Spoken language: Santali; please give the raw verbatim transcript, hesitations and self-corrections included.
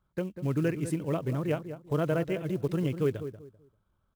ᱢᱤᱫᱴᱟᱝ ᱢᱚᱰᱩᱞᱟᱨ ᱤᱥᱤᱱ ᱚᱲᱟᱜ ᱵᱮᱱᱟᱣ ᱨᱮᱭᱟᱜ ᱦᱚᱨᱟ ᱫᱟᱨᱟᱭᱛᱮ ᱟᱹᱰᱤ ᱵᱚᱛᱚᱨᱤᱧ ᱟᱹᱭᱠᱟᱹᱣ ᱮᱫᱟ।